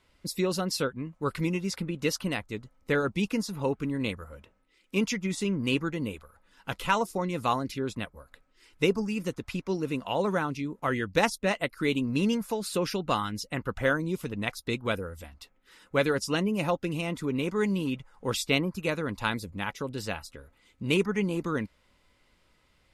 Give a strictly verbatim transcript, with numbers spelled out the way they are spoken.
feels uncertain, where communities can be disconnected, there are beacons of hope in your neighborhood. Introducing Neighbor to Neighbor, a California volunteers network. They believe that the people living all around you are your best bet at creating meaningful social bonds and preparing you for the next big weather event. Whether it's lending a helping hand to a neighbor in need or standing together in times of natural disaster, Neighbor to Neighbor and